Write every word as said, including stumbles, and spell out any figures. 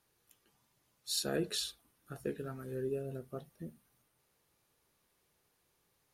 Sykes hace que la mayoría de la parte.